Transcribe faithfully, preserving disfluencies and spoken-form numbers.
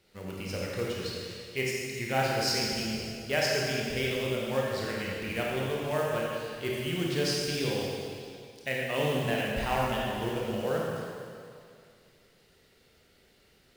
with these other coaches. It's you guys are the same people. Yes, they're being paid a little bit more because they're going to get beat up a little bit more, but if you would just feel and own that empowerment a little bit more,